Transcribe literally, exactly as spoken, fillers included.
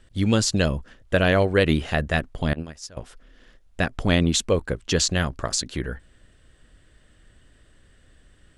You must know that I already had that plan myself. That plan you spoke of just now, prosecutor.